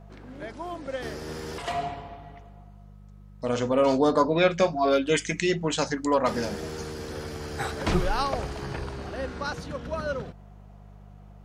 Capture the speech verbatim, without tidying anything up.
Para superar un hueco a cubierto, mueve el joystick y pulsa círculo rápidamente. ¡Cuidado! ¡Dale espacio, cuadro!